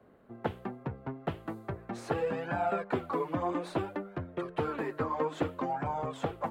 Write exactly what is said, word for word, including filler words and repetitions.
C'est là que commencent toutes les danses qu'on lance